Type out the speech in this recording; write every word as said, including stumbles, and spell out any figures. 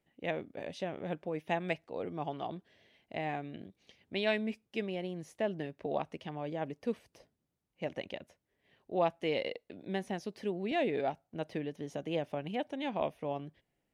Jag höll på i fem veckor med honom. Um, men jag är mycket mer inställd nu på att det kan vara jävligt tufft. Helt enkelt. Och att det, men sen så tror jag ju att naturligtvis att erfarenheten jag har från